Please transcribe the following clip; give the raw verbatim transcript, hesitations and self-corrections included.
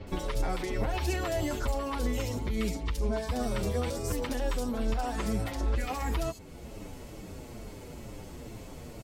I'll be right here when you're calling me. My love, you're the sweetness of my life. You're the